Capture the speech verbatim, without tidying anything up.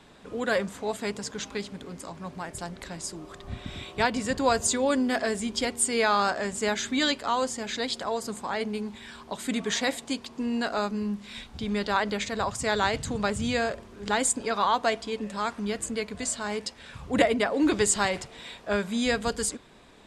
oder im Vorfeld das Gespräch mit uns auch nochmal als Landkreis sucht. Ja, die Situation äh, sieht jetzt sehr, äh, sehr schwierig aus, sehr schlecht aus und vor allen Dingen auch für die Beschäftigten, ähm, die mir da an der Stelle auch sehr leid tun, weil sie äh, leisten ihre Arbeit jeden Tag und jetzt in der Gewissheit oder in der Ungewissheit, äh, wie wird es